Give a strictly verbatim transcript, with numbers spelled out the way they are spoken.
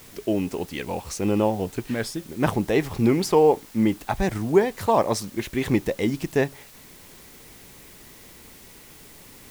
und auch die Erwachsenen noch, oder? Merci. Man kommt einfach nicht mehr so mit eben Ruhe klar, also sprich mit den eigenen